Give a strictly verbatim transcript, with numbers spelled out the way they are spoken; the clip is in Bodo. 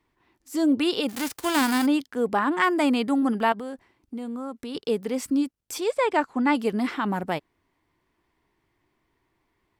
जों बे एड्रेसखौ लानानै गोबां आन्दायनाय दंमोनब्लाबो, नोङो बे एड्रेसनि थि जायगाखौ नागिरनो हामारबाय।